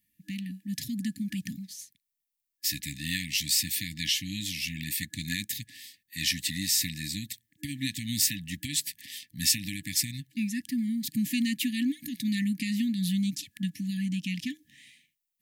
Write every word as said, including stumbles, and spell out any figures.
appelle le troc de compétences. C'est-à-dire, je sais faire des choses, je les fais connaître et j'utilise celles des autres, pas obligatoirement celles du poste, mais celles de la personne. Exactement, ce qu'on fait naturellement quand on a l'occasion dans une équipe de pouvoir aider quelqu'un.